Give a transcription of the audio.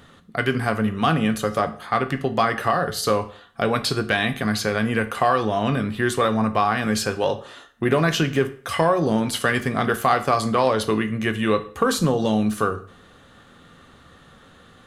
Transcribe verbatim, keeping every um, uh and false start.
I didn't have any money. And so I thought, how do people buy cars? So I went to the bank and I said, I need a car loan and here's what I want to buy. And they said, well, we don't actually give car loans for anything under five thousand dollars, but we can give you a personal loan for